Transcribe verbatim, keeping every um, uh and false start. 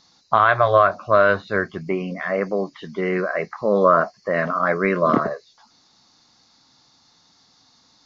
I'm a lot closer to being able to do a pull-up than I realized.